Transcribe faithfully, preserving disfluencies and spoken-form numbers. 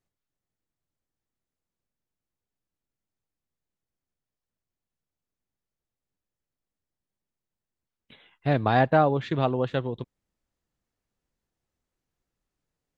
হ্যাঁ, মায়াটা অবশ্যই ভালোবাসার প্রথম।